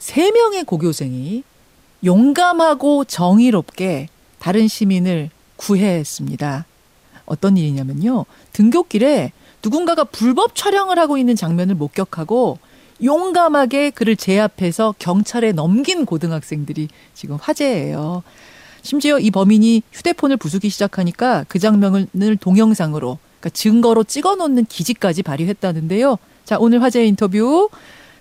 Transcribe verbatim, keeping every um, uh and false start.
세 명의 고교생이 용감하고 정의롭게 다른 시민을 구해했습니다. 어떤 일이냐면요. 등굣길에 누군가가 불법 촬영을 하고 있는 장면을 목격하고 용감하게 그를 제압해서 경찰에 넘긴 고등학생들이 지금 화제예요. 심지어 이 범인이 휴대폰을 부수기 시작하니까 그 장면을 동영상으로, 그러니까 증거로 찍어놓는 기지까지 발휘했다는데요. 자, 오늘 화제의 인터뷰